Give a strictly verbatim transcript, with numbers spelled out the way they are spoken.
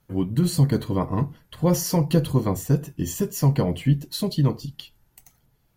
numéros deux cent quatre-vingt-un, trois cent quatre-vingt-sept et sept cent quarante-huit sont identiques.